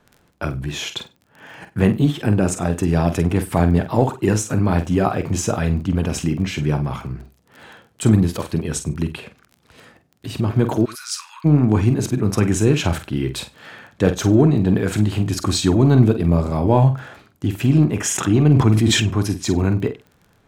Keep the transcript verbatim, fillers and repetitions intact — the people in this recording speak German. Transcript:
erwischt. Wenn ich an das alte Jahr denke, fallen mir auch erst einmal die Ereignisse ein, die mir das Leben schwer machen. Zumindest auf den ersten Blick. Ich mache mir große Sorgen, wohin es mit unserer Gesellschaft geht. Der Ton in den öffentlichen Diskussionen wird immer rauer. Die vielen extremen politischen Positionen